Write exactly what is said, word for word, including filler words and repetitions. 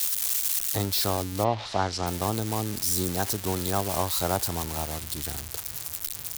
انشاالله فرزندانمان زینت دنیا و آخرتمان قرار گیرند.